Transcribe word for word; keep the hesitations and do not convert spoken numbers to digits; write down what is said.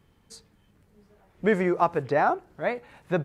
Move you up and down, right? The